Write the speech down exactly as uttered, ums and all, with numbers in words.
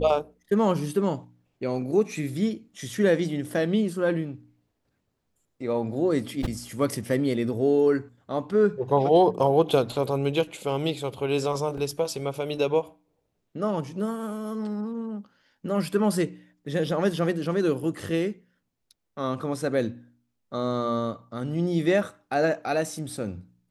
Bah, justement, justement. Et en gros, tu vis, tu suis la vie d'une famille sur la Lune. Et en gros, et tu, et tu vois que cette famille, elle est drôle, un peu. Donc en gros, en gros, tu es en train de me dire que tu fais un mix entre les zinzins de l'espace et ma famille d'abord? Non, tu- non, non, non, non, non, justement, c'est. J'ai j'ai- en fait, j'ai envie, de- j'ai envie de recréer un. Comment ça s'appelle? Un, un univers à la, à la Simpson.